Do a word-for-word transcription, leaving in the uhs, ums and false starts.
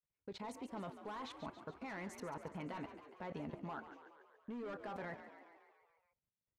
which has become a flashpoint for parents throughout the pandemic by the end of March. New York Governor